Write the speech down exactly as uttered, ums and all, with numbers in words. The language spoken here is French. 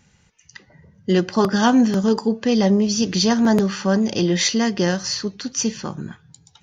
Le programme veut regrouper la musique germanophone et le schlager sous toutes ses formes.